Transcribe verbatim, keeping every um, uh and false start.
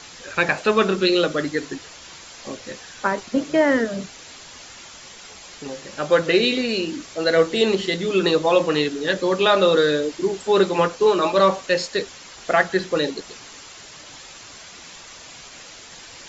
ஆனா கஷ்டப்பட்டிருப்பீங்களா படிக்கிறதுக்கு? ஓகே படிக்க ஓகே. அப்போ டெய்லி அந்த ரொட்டீன் ஷெட்யூல் நீங்க ஃபாலோ பண்ணிருப்பீங்க. டோட்டலா அந்த ஒரு குரூப் ஃபோருக்கு மட்டும் நம்பர் ஆஃப் டெஸ்ட் ப்ராக்டிஸ் பண்ணிருக்கு.